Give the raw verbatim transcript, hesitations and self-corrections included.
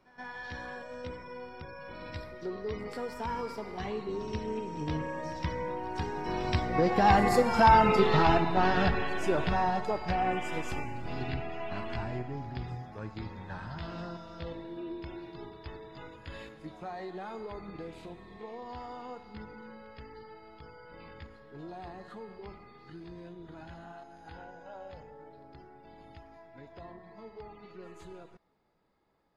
หนุ่มๆสาวๆสมัยนี้โดยการสงครามที่ผ่านมาเสื้อผ้าก็แพงเสียสิ้นหากใครไม่มีก็ยิ่งหนาวที่ใครแล้วล้นได้สมรสและเขาหมดเรื่องราวไม่ต้องพะวงเรื่องเสื้อ